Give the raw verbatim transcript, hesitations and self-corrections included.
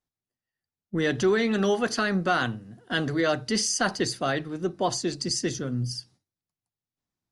We are doing an overtime ban, and we are dissatisfied with the boss's decisions.